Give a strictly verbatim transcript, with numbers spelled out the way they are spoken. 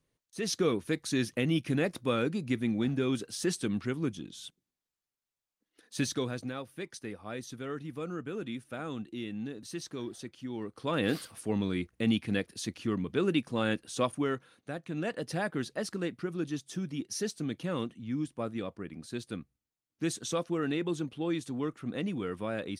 Cisco fixes AnyConnect bug giving Windows system privileges. Cisco has now fixed a high-severity vulnerability found in Cisco Secure Client, formerly AnyConnect Secure Mobility Client, software that can let attackers escalate privileges to the system account used by the operating system. This software enables employees to work from anywhere via a